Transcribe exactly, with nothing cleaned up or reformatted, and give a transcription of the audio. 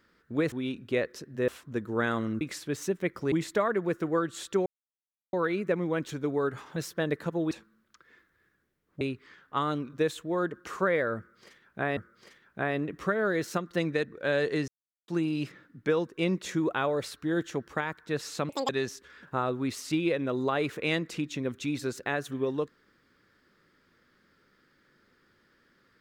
with we get the, the ground. Specifically, we started with the word story, then we went to the word, I'm going to spend a couple weeks on this word prayer. And, and prayer is something that uh, is built into our spiritual practice, something that is uh, we see in the life and teaching of Jesus, as we will look